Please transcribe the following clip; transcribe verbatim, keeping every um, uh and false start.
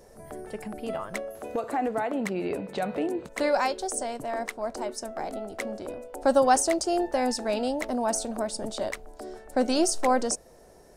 to compete on. What kind of riding do you do? Jumping? Through I H S A, there are four types of riding you can do. For the Western team, there's reining and Western horsemanship. For these four disciplines,